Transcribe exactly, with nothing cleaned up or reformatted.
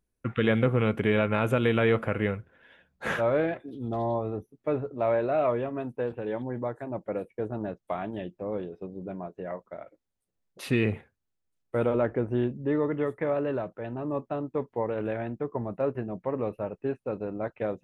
peleando con otro y de la nada sale Eladio Carrión. La B, no, pues la velada obviamente sería muy bacana, pero es que es en España y todo, y eso es demasiado caro. Sí, Pero la que sí digo yo que vale la pena, no tanto por el evento como tal, sino por los artistas, es la que hace